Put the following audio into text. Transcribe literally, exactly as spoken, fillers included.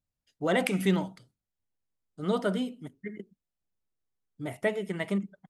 ولكن في نقطه، النقطه دي محتاجه محتاجك انك انت